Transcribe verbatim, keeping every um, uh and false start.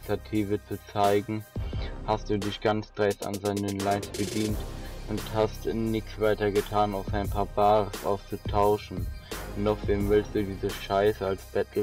Initiative zu zeigen, hast du dich ganz dreist an seinen Lines bedient und hast nichts weiter getan, außer ein paar Bars auszutauschen. Und auf wem willst du diese Scheiße als Battle